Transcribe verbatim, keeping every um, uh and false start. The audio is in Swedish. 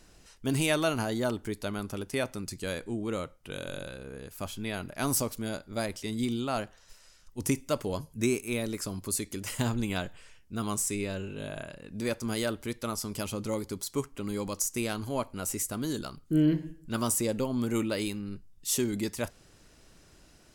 Men hela den här hjälpryttarmentaliteten tycker jag är oerhört eh, fascinerande. En sak som jag verkligen gillar att titta på, det är liksom på cykeltävlingar när man ser, eh, du vet de här hjälpryttarna som kanske har dragit upp spurten och jobbat stenhårt den här sista milen. Mm. När man ser dem rulla in tjugo trettio